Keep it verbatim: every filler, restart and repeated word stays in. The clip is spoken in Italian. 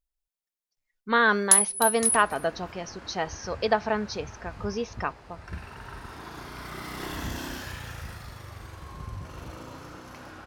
Ma Anna è spaventata da ciò che è successo e da Francesca, così scappa.